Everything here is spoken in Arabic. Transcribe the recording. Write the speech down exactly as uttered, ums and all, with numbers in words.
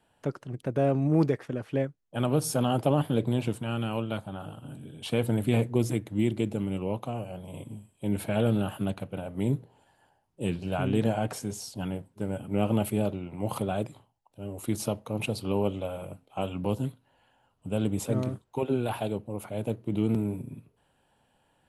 اكتر انت ده مودك في الافلام. انا بس انا طبعا احنا الاثنين شفناه، انا اقول لك انا شايف ان فيها جزء كبير جدا من الواقع، يعني ان فعلا احنا كبني ادمين اللي امم. علينا اكسس، يعني دماغنا فيها المخ العادي تمام، وفي السب كونشس اللي هو ال- على الباطن، وده اللي بيسجل اه. كل حاجه بتمر في حياتك بدون